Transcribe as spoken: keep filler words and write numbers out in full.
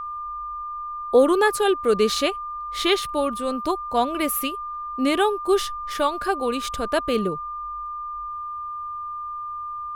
অরুণাচল প্রদেশে শেষ পর্যন্ত কংগ্রেসই নিরঙ্কুশ সংখ্যাগরিষ্ঠতা পেল।